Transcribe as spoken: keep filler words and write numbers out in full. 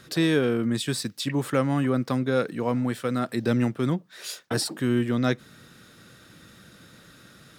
Euh, messieurs, c'est Thibaut Flament, Yohan Tanga, Yoram Moefana et Damien Penaud. Est-ce qu'il y en a